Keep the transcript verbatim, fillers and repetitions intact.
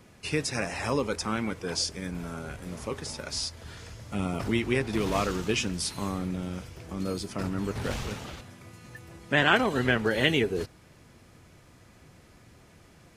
Kids had a hell of a time with this in uh, in the focus tests. Uh, we we had to do a lot of revisions on uh, on those, if I remember correctly. Man, I don't remember any of this.